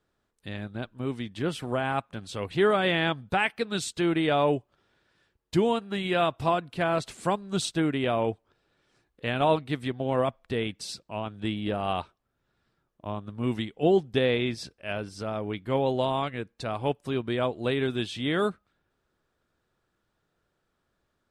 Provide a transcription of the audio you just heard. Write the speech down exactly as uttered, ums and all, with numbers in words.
And that movie just wrapped, and so here I am back in the studio doing the uh, podcast from the studio, and I'll give you more updates on the uh, on the movie Old Days as uh, we go along. It uh, hopefully will be out later this year.